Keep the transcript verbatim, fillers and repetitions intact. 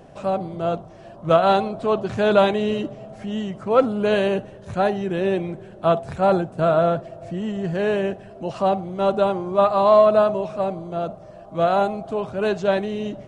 محمد و ان تدخلنی فی کل خیر ادخلت فیه محمدا و آل محمد و ان تخرجنی